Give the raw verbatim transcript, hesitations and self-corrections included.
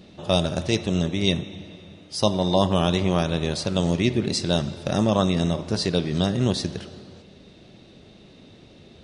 قال: أتيت النبي صلى الله عليه وعلى آله وسلم أريد الإسلام، فأمرني أن أغتسل بماء وسدر.